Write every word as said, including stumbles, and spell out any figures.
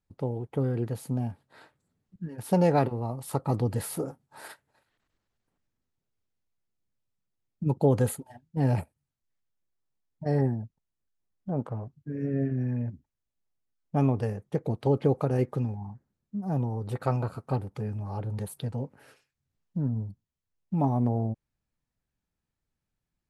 と、今日よりですね、えーセネガルは坂戸です。向こうですね。ええ、ええ、なんか、ええ、なので、結構東京から行くのは、あの、時間がかかるというのはあるんですけど、うん。まあ、あの、